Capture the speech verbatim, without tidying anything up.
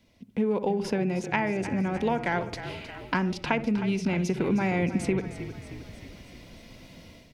who were also in those areas, and then I would log out and type in the username as if it were my own and see what